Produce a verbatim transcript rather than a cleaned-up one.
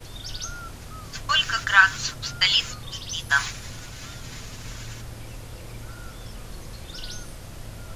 Сколько градусов в столице Египта?